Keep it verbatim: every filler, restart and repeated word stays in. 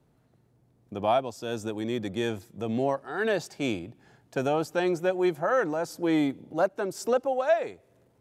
The Bible says that we need to give the more earnest heed to those things that we've heard, lest we let them slip away